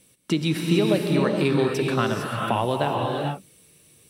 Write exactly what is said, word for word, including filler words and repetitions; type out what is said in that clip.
Did you feel like you were able to kind of follow that?